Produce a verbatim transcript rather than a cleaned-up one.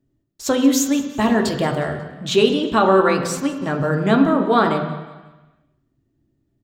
So you sleep better together. J D Power ranks Sleep Number number one in